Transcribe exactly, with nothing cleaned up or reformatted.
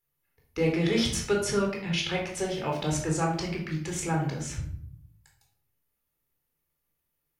Der Gerichtsbezirk erstreckt sich auf das gesamte Gebiet des Landes.